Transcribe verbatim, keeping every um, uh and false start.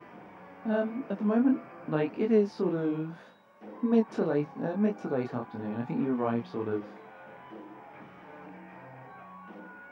Um, at the moment, like, it is sort of mid to late, uh, mid to late afternoon. I think you arrived sort of